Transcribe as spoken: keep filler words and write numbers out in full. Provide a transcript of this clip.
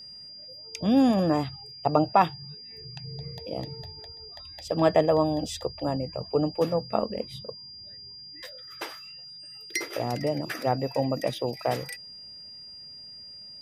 Hmm, tabang pa. Ayan. Sa mga dalawang scoop nga nito. Punong-puno pa, oh, guys. So, grabe, no? Grabe kung mag-asukal.